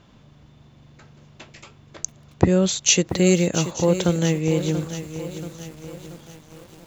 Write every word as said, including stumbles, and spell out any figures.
пес четыре охота на ведьм